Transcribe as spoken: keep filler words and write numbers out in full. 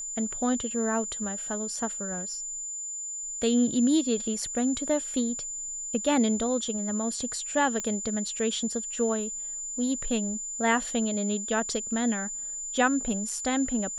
and pointed her out to my fellow sufferers. They immediately sprang to their feet, again indulging in the most extravagant demonstrations of joy, weeping, laughing in an idiotic manner, jumping, stamping